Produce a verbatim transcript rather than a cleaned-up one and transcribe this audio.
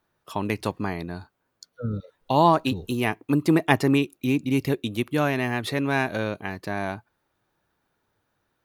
ของเด็กจบใหม่เนาะ เออ อ๋อ อีก ถูก อีกอย่าง มันจริง มันอาจจะมีอีก detail อีกยิบย่อยนะครับ เช่นว่า เอ่อ อาจจะ